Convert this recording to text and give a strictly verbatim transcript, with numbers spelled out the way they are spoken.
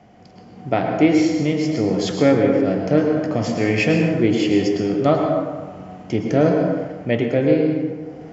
But this needs to square with a third consideration, which is to not deter medically